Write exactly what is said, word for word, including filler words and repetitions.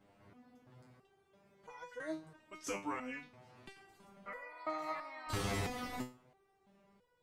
What's up, Ryan?